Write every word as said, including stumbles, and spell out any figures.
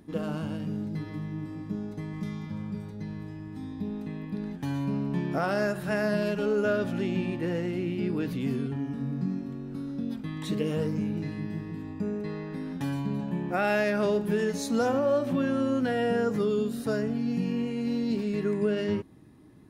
died. I've had a lovely day with you today. I hope this love will never fade away.